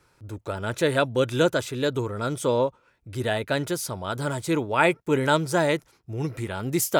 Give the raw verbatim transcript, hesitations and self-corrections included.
दुकानाच्या ह्या बदलत आशिल्ल्या धोरणांचो गिरायकांच्या समाधानाचेर वायट परिणाम जायत म्हूण भिरांत दिसता.